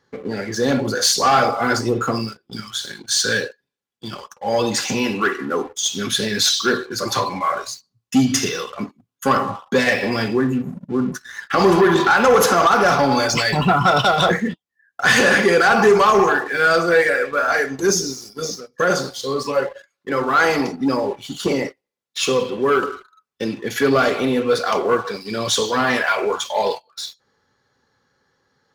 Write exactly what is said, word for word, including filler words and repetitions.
you know, examples that slide, honestly, he'll come to, you know what I'm saying, set, you know, all these handwritten notes, you know what I'm saying? The script is I'm talking about is detailed. I'm front, back. I'm like, where you, where, how much work? I know what time I got home last night. Again, I did my work, and I was like, but I, this is this is impressive. So it's like, you know, Ryan, you know, he can't show up to work and, and feel like any of us outworked him, you know. So Ryan outworks all of us.